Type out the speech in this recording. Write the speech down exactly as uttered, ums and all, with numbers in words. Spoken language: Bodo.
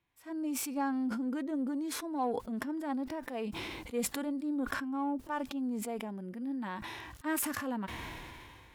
साननै सिगां होंगो दोंगोनि समाव ओंखाम जानो थाखाय रेस्टुरेन्टनि मोखाङाव पार्किंनि जायगा मोनगोन होन्ना आसा खालामाखैमोन।